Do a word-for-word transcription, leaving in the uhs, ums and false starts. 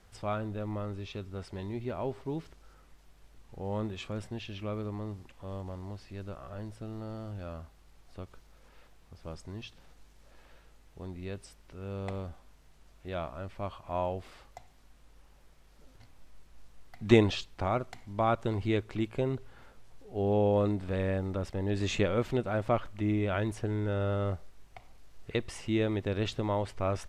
zwar indem man sich jetzt das Menü hier aufruft. Und ich weiß nicht, ich glaube, man, äh, man muss jede einzelne, ja, zack, das war es nicht. Und jetzt, äh, ja, einfach auf den Start-Button hier klicken. Und wenn das Menü sich hier öffnet, einfach die einzelnen Apps hier mit der rechten Maustaste